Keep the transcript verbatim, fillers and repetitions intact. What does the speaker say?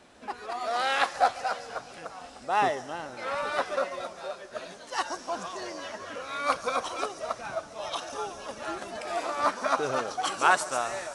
Vai, mano. Basta.